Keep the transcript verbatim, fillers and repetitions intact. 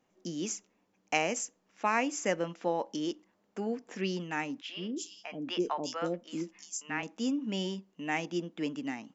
is S five seven four eight two three nine G and date of birth is nineteen May nineteen twenty-nine.